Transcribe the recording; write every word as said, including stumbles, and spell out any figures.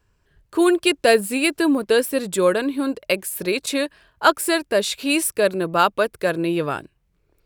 خوُنٕكہِ تجزِیہ تہٕ مُتٲثِر جوڑَن ہُنٛد ایکس رے چھِ اکثر تشخیص کرنہٕ باپتھ کرنہٕ یِوان۔